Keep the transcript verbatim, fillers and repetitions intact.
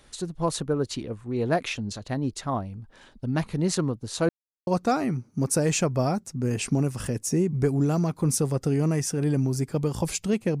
to the possibility of re-elections at any time, the mechanism of the social... אותיים, מוצאי שבת, בשמונה וחצי, באולם הקונסרבטוריון הישראלי למוזיקה ברחוב שטריקר